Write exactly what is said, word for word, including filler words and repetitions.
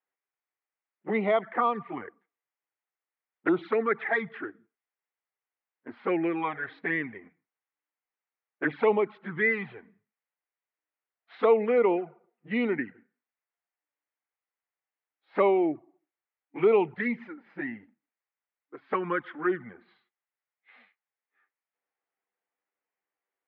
We have conflict. There's so much hatred and so little understanding. There's so much division, so little unity, so little decency, but so much rudeness.